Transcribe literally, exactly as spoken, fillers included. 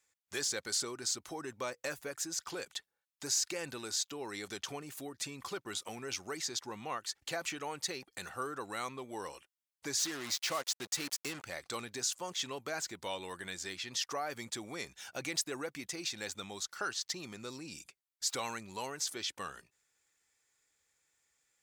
This episode is supported by F X's Clipped, the scandalous story of the twenty fourteen Clippers owner's racist remarks captured on tape and heard around the world. The series charts the tape's impact on a dysfunctional basketball organization striving to win against their reputation as the most cursed team in the league. Starring Lawrence Fishburne.